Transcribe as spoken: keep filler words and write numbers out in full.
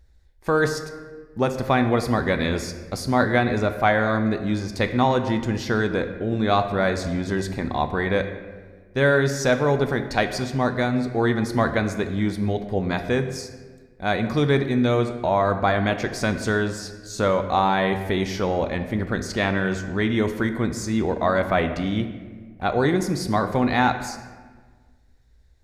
First, let's define what a smart gun is. A smart gun is a firearm that uses technology to ensure that only authorized users can operate it. There are several different types of smart guns, or even smart guns that use multiple methods. Uh, included in those are biometric sensors, so eye, facial, and fingerprint scanners, radio frequency or R F I D, uh, or even some smartphone apps.